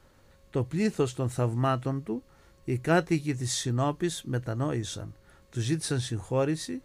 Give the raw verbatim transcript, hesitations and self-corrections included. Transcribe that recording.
Το πλήθος των θαυμάτων του οι κάτοικοι της Συνόπης μετανόησαν, του ζήτησαν συγχώρηση